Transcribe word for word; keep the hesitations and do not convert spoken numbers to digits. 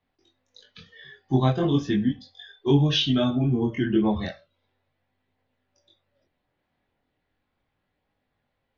Pour atteindre ses buts, Orochimaru ne recule devant rien.